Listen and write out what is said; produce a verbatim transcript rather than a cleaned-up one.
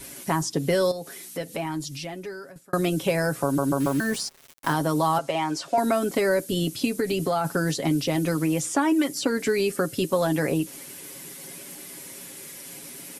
passed a bill that bans gender-affirming care for minors. Uh, the law bans hormone therapy, puberty blockers, and gender reassignment surgery for people under eight.